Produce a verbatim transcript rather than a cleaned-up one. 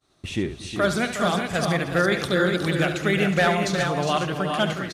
President Trump has made it very clear that we've got trade imbalances with a lot of different countries.